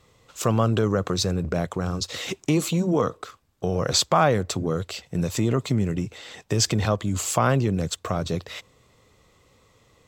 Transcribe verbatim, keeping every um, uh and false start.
from underrepresented backgrounds. If you work or aspire to work in the theater community, this can help you find your next project